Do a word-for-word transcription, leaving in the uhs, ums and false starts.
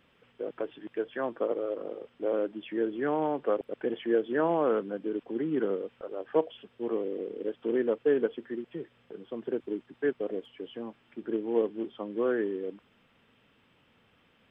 la pacification, par la dissuasion, par la persuasion, mais de recourir à la force pour restaurer la paix et la sécurité. Nous sommes très préoccupés par la situation qui prévaut à Bour-Sangor et à